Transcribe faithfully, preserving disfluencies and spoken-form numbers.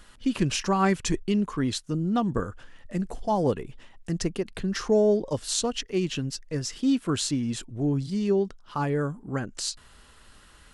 He can strive to increase the number and quality and to get control of such agents as he foresees will yield higher rents.